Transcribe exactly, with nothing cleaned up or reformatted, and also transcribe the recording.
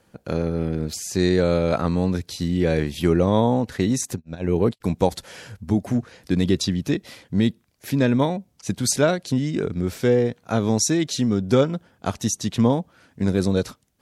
Euh, c'est euh, un monde qui est violent, triste, malheureux, qui comporte beaucoup de négativité, mais finalement, c'est tout cela qui me fait avancer et qui me donne artistiquement une raison d'être.